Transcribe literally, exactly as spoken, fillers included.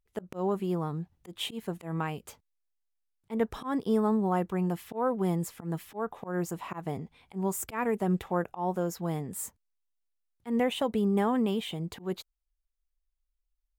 the bow of Elam, the chief of their might. And upon Elam will I bring the four winds from the four quarters of heaven, and will scatter them toward all those winds. And there shall be no nation to which